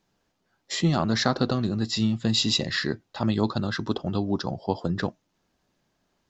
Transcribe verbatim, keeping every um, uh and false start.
驯养的沙特灯灵的基因分析显示，它们有可能是不同的物种或混种。